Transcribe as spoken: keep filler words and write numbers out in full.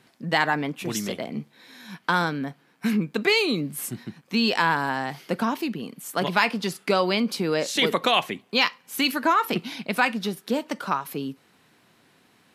that I'm interested in. Um, the beans, the uh, the coffee beans. Like well, if I could just go into it. C with, for coffee. Yeah, C for coffee. If I could just get the coffee